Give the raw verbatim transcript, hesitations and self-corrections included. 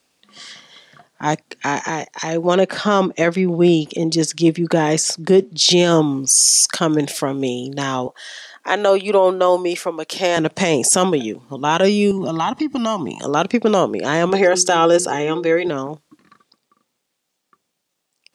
I I I, I want to come every week and just give you guys good gems coming from me. Now, I know you don't know me from a can of paint. Some of you, a lot of you, a lot of people know me. A lot of people know me. I am a hairstylist. I am very known.